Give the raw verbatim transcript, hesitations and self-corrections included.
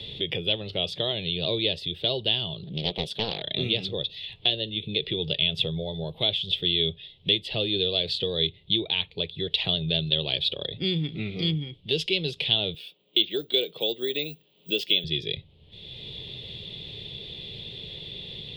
because everyone's got a scar, and you go, oh, yes, you fell down. You got that scar. And mm-hmm. yes, of course. And then you can get people to answer more and more questions for you. They tell you their life story. You act like you're telling them their life story. Mm-hmm. Mm-hmm. Mm-hmm. This game is kind of, if you're good at cold reading, this game's easy.